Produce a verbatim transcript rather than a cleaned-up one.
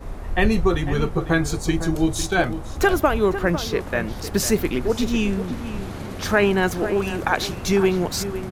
Anybody with a propensity towards STEM. Tell us about your apprenticeship then, specifically. What did you train as? What were you actually doing? What's